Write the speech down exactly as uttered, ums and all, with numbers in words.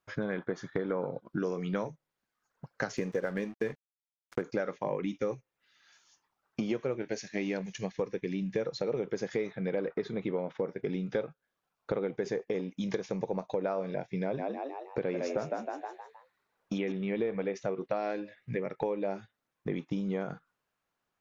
al final el P S G lo, lo dominó casi enteramente, fue claro favorito. Y yo creo que el P S G iba mucho más fuerte que el Inter. O sea, creo que el P S G en general es un equipo más fuerte que el Inter. Creo que el, P S, el Inter está un poco más colado en la final, pero ahí está. Y el nivel de Dembélé está brutal, de Barcola, de Vitinha.